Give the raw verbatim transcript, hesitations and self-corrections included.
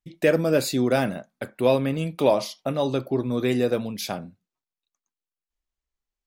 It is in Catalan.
Antic terme de Siurana, actualment inclòs en el de Cornudella de Montsant.